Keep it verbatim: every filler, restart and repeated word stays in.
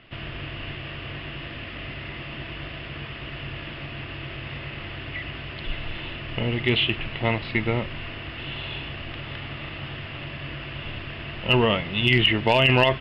Alright, I guess you can kind of see that. Alright, use your volume rocker.